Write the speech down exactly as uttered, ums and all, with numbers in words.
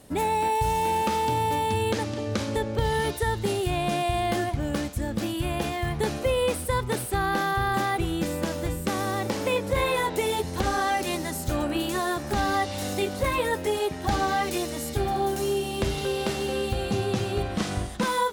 Name the birds of the air, the birds of the air, the beasts of the sod, beasts of the sod. They play a big part in the story of God. They play a big part in the story.